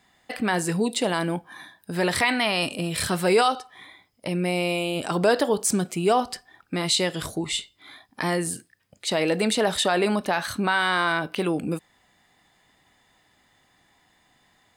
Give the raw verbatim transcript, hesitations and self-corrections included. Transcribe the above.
מהזהות שלנו, ולכן חוויות הן הרבה יותר עוצמתיות מאשר רכוש. אז כשהילדים שלך שואלים אותך מה, כאילו,